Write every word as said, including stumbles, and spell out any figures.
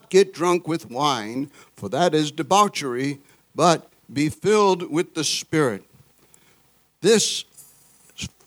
get drunk with wine, for that is debauchery, but be filled with the Spirit. This